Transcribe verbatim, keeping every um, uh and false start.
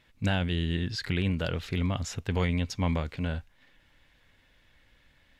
när vi skulle in där och filma. Så att det var inget som man bara kunde